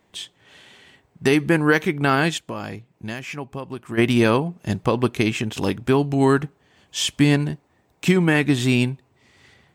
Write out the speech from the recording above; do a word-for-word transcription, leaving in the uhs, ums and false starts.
They've been recognized by National Public Radio and publications like Billboard, Spin, Q Magazine,